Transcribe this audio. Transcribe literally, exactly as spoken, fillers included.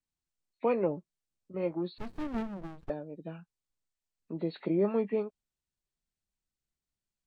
Bueno, me gusta este nombre, la verdad. Describe muy bien